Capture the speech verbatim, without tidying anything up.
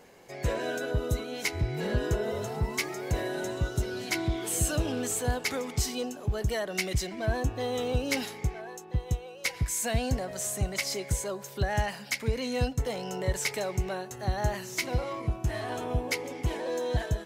Soon as I approach you, you know I gotta mention my name. Cause I ain't never seen a chick so fly, pretty young thing that has caught my eye. Slow down.